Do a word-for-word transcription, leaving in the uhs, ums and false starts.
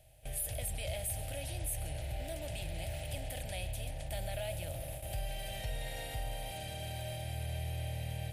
з ес бі ес українською на мобільних, інтернеті та на радіо.